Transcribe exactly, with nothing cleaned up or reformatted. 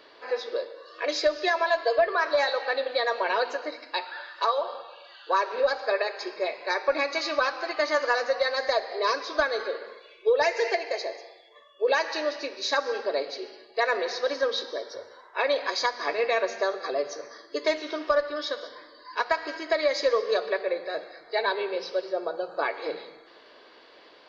सुरू आहे. आणि शेवटी आम्हाला दगड मारले या लोकांनी, म्हणजे यांना म्हणावंच तरी काय. अहो वादविवाद करण्यात ठीक आहे काय, पण ह्याच्याशी वाद तरी कशात घालायचं ज्यांना त्या ज्ञान सुद्धा नाही ठेवलं. बोलायचं तरी कशाच. मुलांची नुसती दिशाभूल करायची, त्यांना मेस्मरिझम शिकवायचं आणि अशा खाण्याड्या रस्त्यावर घालायचं की ते तिथून परत येऊ शकत. आता कितीतरी असे रोगी आपल्याकडे येतात ज्यांना आम्ही मेस्मरिझम मधून काढले.